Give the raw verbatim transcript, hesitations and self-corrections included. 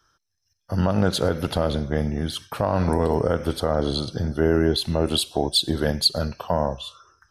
Among its advertising venues, Crown Royal advertises in various motorsports events and cars.